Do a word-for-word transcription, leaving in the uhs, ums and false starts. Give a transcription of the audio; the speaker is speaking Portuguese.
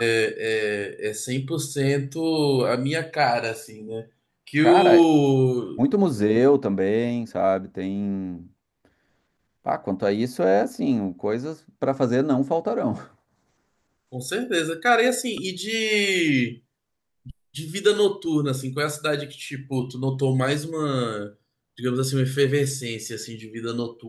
É, é, é cem por cento a minha cara, assim, né? Que Cara, o. muito museu também, sabe? Tem. Ah, quanto a isso, é assim, coisas para fazer não faltarão. Com certeza. Cara, e assim, e de, de vida noturna, assim, qual é a cidade que, tipo, tu notou mais uma, digamos assim, uma efervescência, assim, de vida noturna?